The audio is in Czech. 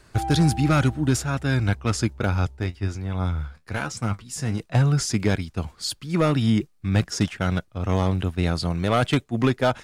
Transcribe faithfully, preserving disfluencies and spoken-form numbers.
Vteřin zbývá do půl desáté, na Klasik Praha teď zněla krásná píseň El Cigarito. Zpíval jí Mexičan Rolando Villazón. Miláček publika